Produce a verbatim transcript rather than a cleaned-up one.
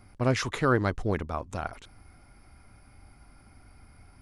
but I shall carry my point about that.